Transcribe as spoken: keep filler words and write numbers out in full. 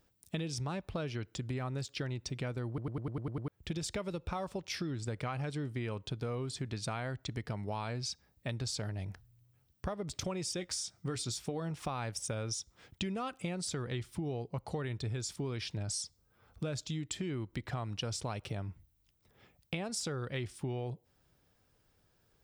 And it is my pleasure to be on this journey together to discover the powerful truths that God has revealed to those who desire to become wise and discerning. Proverbs twenty-six, verses four and five says, "Do not answer a fool according to his foolishness, lest you too become just like him." Answer a fool